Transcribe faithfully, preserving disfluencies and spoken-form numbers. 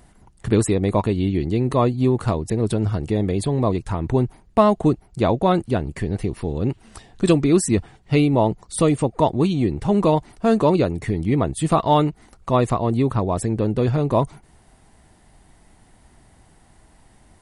佢表示，美國嘅議員應該要求正喺度進行嘅美中貿易談判包括有關人權嘅條款。佢仲表示，希望說服國會議員通過香港人權與民主法案。該法案要求華盛頓對香港